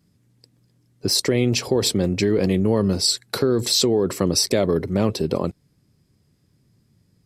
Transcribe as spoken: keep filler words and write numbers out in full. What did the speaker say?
The strange horseman drew an enormous, curved sword from a scabbard mounted on